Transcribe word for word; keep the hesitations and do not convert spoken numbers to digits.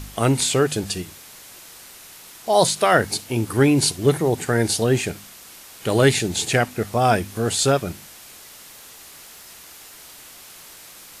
uncertainty. All starts in Green's literal translation, Galatians chapter five, verse seven.